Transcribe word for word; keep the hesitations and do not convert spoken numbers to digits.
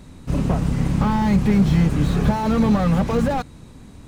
Opa. Ah, entendi. Isso. Caramba, mano. Rapaziada.